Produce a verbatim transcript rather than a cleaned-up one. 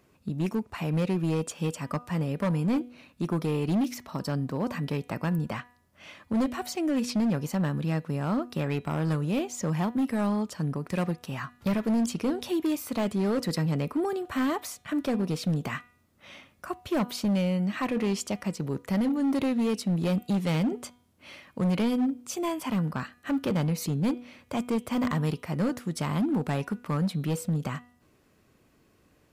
이 미국 발매를 위해 재작업한 앨범에는 이 곡의 리믹스 버전도 담겨 있다고 합니다. 오늘 팝스 잉글리시는 여기서 마무리하고요. 게리 바를로우의 So Help Me Girl 전곡 들어볼게요. 여러분은 지금 케이비에스 라디오 조정현의 굿모닝 팝스 함께하고 계십니다. 커피 없이는 하루를 시작하지 못하는 분들을 위해 준비한 이벤트. 오늘은 친한 사람과 함께 나눌 수 있는 따뜻한 아메리카노 두 잔 모바일 쿠폰 준비했습니다.